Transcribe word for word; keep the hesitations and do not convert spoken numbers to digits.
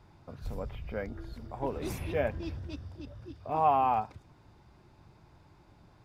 So much drinks. Holy shit. Ah.